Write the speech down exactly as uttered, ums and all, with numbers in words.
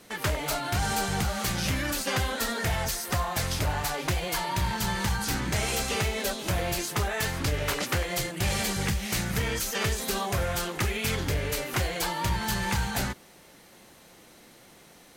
Choose and let's start trying to make it a place worth living in. This is the world we live in.